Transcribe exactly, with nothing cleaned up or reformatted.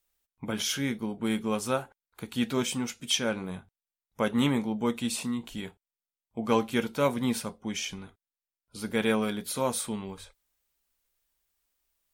Большие голубые глаза, какие-то очень уж печальные. Под ними глубокие синяки. Уголки рта вниз опущены. Загорелое лицо осунулось.